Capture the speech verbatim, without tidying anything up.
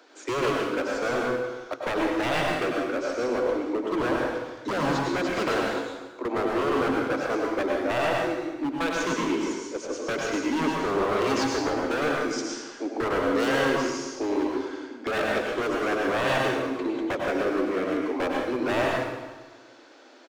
ser a educação, a qualidade da educação aqui em Coturé, e é isso que nós queremos, promover uma educação de qualidade em parcerias. Essas parcerias com ex-comandantes, com coronéis, com pessoas graduadas, do quinto batalhão do Marinho, como a Pinar,